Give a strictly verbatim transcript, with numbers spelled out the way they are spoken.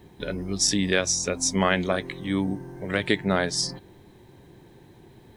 and we'll see, yes, that's mine like you recognize.